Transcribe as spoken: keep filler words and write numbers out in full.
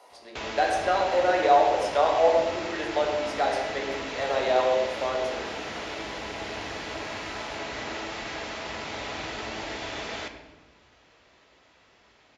That's not N I L. That's not all the lucrative money these guys can make with the N I L and the funds.